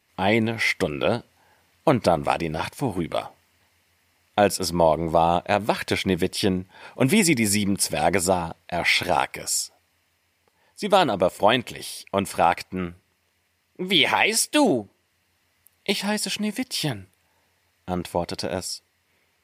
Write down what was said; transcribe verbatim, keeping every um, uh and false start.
Eine Stunde, und dann war die Nacht vorüber. Als es Morgen war, erwachte Schneewittchen, und wie sie die sieben Zwerge sah, erschrak es. Sie waren aber freundlich und fragten: »Wie heißt du?« »Ich heiße Schneewittchen«, antwortete es.